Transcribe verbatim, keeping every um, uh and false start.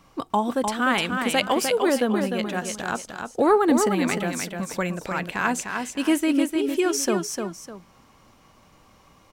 all the time, because I also wear them when I get dressed up, or when I'm sitting at my desk recording the podcast, because they make me feel so